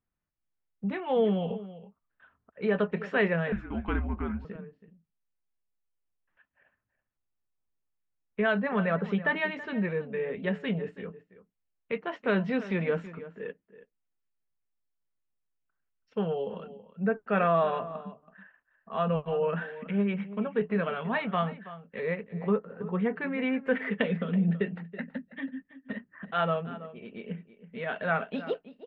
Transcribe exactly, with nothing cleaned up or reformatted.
でも、いや、だって臭いじゃないですか、お金もかかるし。いや、でもね、私、イタリアに住んでるんで、安いんですよ。下手したらジュースより安くって。そう。だから、あの、えーこんなこと言っていいのかな、毎晩、えー、ごごひゃくミリリットルくらい飲んでて、あの、いいいや、あのいい